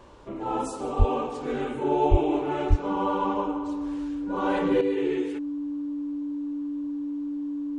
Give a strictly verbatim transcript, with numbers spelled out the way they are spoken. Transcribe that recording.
Was Gott gewohnet hat, mein Lieb.